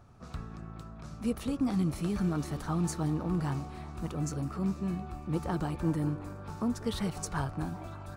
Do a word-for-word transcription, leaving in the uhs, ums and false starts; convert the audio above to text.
Wir pflegen einen fairen und vertrauensvollen Umgang mit unseren Kunden, Mitarbeitenden und Geschäftspartnern.